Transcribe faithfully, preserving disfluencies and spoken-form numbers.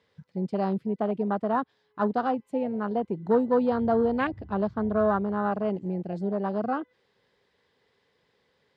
Trintxera infinitarekin batera, hautagaitzeien aldetik goi-goian daudenak, Alejandro Amenabarren Mientras dure la guerra,